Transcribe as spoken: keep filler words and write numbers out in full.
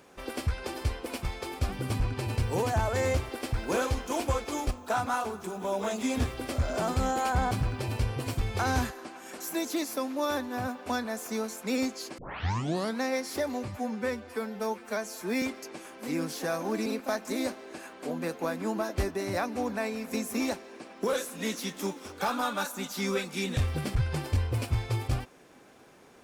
Oya we, we utumbo tu kama utumbo mwengine. Ah, ah, snitch so mwana, mwana sio snitch. Mwana heshemu kumbe kiondoka sweet. Hiyo shauri nipatia, kumbe kwa nyuma bebe yangu naivizia. We snitch tu kama masnitchi wengine.